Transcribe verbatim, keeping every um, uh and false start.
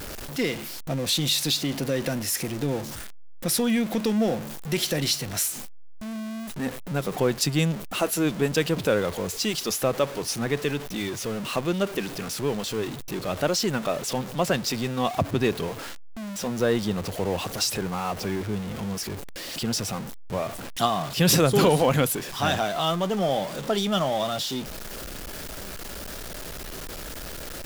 であの進出していただいたんですけれど、そういうこともできたりしてます。ね、なんかこういう地銀発ベンチャーキャピタルがこう地域とスタートアップをつなげてるっていう、それハブになってるっていうのはすごい面白いっていうか、新しいなんかそまさに地銀のアップデート、存在意義のところを果たしてるなというふうに思うんですけど、木下さんはあ木下さんどう思われます？はいはい、あまあでもやっぱり今のお話